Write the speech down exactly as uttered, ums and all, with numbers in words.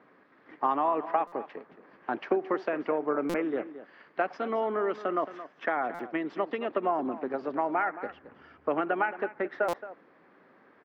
on all property, and two percent over a million. That's an onerous enough charge. It means nothing at the moment because there's no market. But when the market picks up,